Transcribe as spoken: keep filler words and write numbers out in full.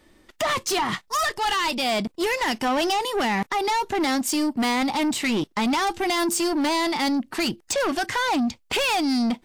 Gotcha! Look what I did! You're not going anywhere. I now pronounce you man and tree. I now pronounce you man and creep. Two of a kind. Pinned!